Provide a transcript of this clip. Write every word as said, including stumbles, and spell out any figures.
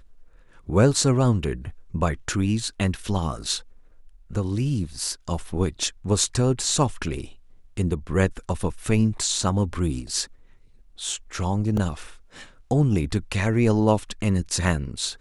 well surrounded by trees and flowers, the leaves of which were stirred softly in the breath of a faint summer breeze, strong enough only to carry aloft in its hands